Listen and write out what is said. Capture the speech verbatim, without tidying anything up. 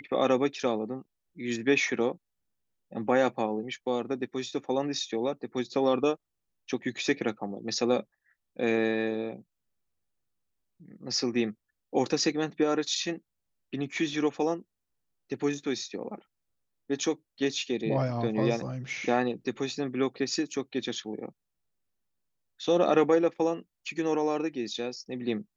bir araba kiraladım. yüz beş euro. Yani bayağı pahalıymış. Bu arada depozito falan da istiyorlar. Depozitolarda çok yüksek rakamlar. Mesela eee, nasıl diyeyim? Orta segment bir araç için bin iki yüz euro falan depozito istiyorlar. Ve çok geç geri Bayağı dönüyor. Yani fazlaymış. yani depozitonun blokesi çok geç açılıyor. Sonra arabayla falan iki gün oralarda gezeceğiz. Ne bileyim